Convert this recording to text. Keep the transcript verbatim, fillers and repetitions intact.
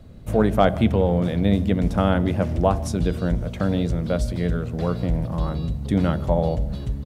forty-five people in any given time. We have lots of different attorneys and investigators working on do not call